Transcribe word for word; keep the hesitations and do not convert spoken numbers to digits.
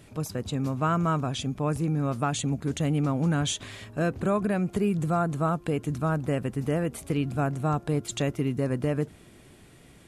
Posvećujemo vama, vašim pozivima, vašim uključenjima u naš program tri dva dva pet dva devet devet, tri dva dva pet četiri devet devet.